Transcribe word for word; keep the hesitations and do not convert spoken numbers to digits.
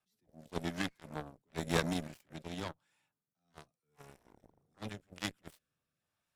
Vous avez vu que mon collègue et ami, M. Le Drian, a euh, rendu public le